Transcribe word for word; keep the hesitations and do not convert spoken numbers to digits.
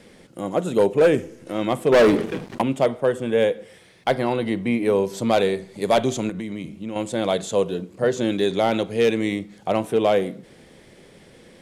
Um, I just go play. Um, I feel like I'm the type of person that I can only get beat if somebody, if I do something to beat me. You know what I'm saying? Like, so the person that's lined up ahead of me, I don't feel like